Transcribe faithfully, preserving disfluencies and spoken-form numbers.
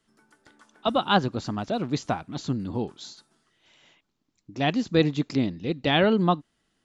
अब आजको समाचार विस्तारमा सुन्नुहोस्। ग्ल्याडिस बेरिजिक्लियनले ड्यारल मक